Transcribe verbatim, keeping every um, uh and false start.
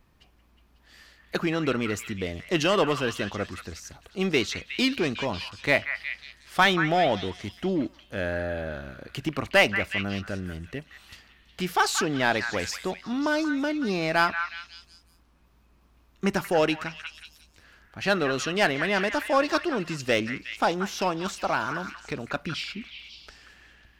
E quindi non dormiresti bene. E il giorno dopo saresti ancora più stressato. Invece, il tuo inconscio che fa in modo che tu, eh, che ti protegga fondamentalmente, ti fa sognare questo, ma in maniera metaforica. Facendolo sognare in maniera metaforica, tu non ti svegli, fai un sogno strano che non capisci,